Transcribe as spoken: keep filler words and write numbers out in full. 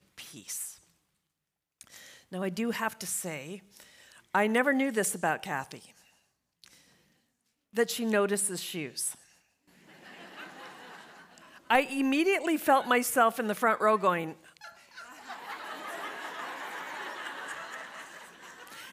peace. Now, I do have to say, I never knew this about Kathy, that she notices shoes. I immediately felt myself in the front row going,